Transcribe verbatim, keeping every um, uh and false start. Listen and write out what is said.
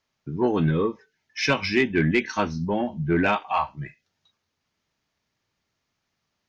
Voronov, chargé de l'écrasement de la armée.